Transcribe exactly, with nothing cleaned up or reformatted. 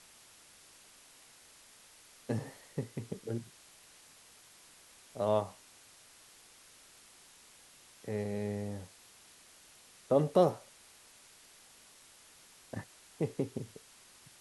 اه. إيه... طنطا.